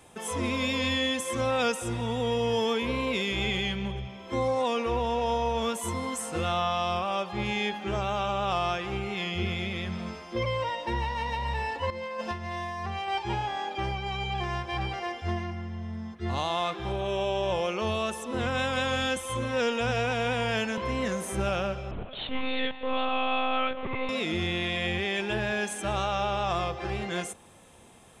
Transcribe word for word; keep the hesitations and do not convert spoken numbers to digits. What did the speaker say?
Să suim Colossus slavi plaim. Acolo smesele întinsă și părțile s-a prins.